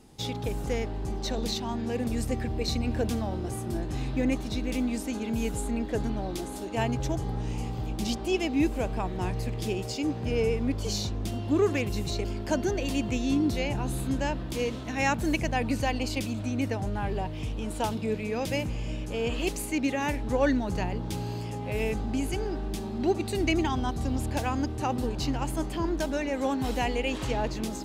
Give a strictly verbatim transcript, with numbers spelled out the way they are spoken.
Şirkette çalışanların yüzde kırk beşinin kadın olmasını, yöneticilerin yüzde yirmi yedisinin kadın olması, yani çok ciddi ve büyük rakamlar Türkiye için. E, müthiş, gurur verici bir şey. Kadın eli deyince aslında e, hayatın ne kadar güzelleşebildiğini de onlarla insan görüyor ve e, hepsi birer rol model. E, bizim bu bütün demin anlattığımız karanlık tablo için aslında tam da böyle rol modellere ihtiyacımız var.